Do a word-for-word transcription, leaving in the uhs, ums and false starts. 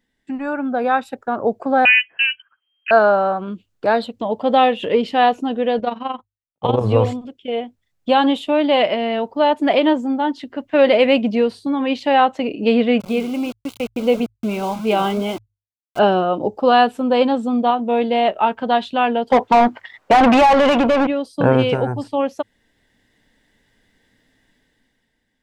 Düşünüyorum da gerçekten okul hayatı gerçekten o kadar iş hayatına göre daha O da az zor. yoğundu ki. Yani şöyle e, okul hayatında en azından çıkıp öyle eve gidiyorsun ama iş hayatı geri, gerilimi hiçbir şekilde bitmiyor. Yani e, okul hayatında en azından böyle arkadaşlarla toplanıp yani bir yerlere gidebiliyorsun. Evet, E, okul evet. sonrası